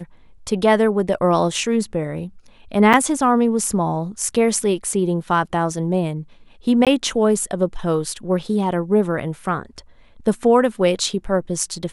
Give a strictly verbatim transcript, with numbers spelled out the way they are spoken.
together with the Earl of Shrewsbury, and as his army was small, scarcely exceeding five thousand men, he made choice of a post where he had a river in front, the ford of which he purposed to defend.